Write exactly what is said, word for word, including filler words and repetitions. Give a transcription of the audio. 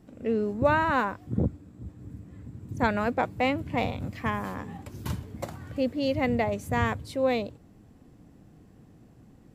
หรือว่าสาวน้อยปะแป้งแผลงค่ะพี่ๆท่านใดทราบช่วย